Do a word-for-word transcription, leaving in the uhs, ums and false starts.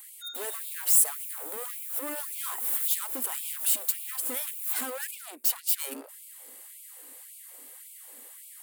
Whether you're selling online or not, Shopify helps you do your thing, however you're teaching.